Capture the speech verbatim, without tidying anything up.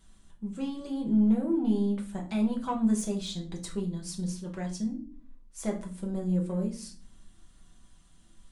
"Really no need for any conversation between us, Miss Le Breton," said the familiar voice.